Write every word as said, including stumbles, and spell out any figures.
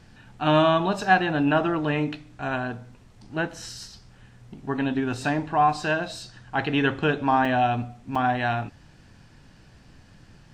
Um, let's add in another link. Uh, let's, we're going to do the same process. I could either put my, uh, my uh,